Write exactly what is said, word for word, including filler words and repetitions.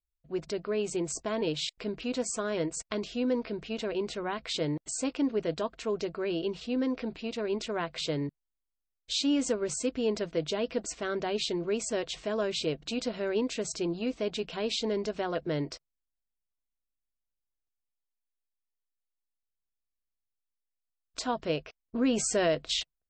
with degrees in Spanish, computer science, and human-computer interaction, second with a doctoral degree in human-computer interaction. She is a recipient of the Jacobs Foundation Research Fellowship due to her interest in youth education and development. Topic: Research.